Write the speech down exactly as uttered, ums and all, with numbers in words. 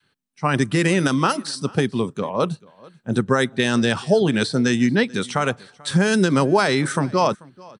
trying to get in amongst the people of God and to break down their holiness and their uniqueness, try to turn them away from God.